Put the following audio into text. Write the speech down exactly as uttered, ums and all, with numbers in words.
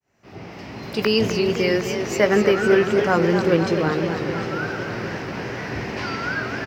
Today's date is seventh April two thousand twenty-one.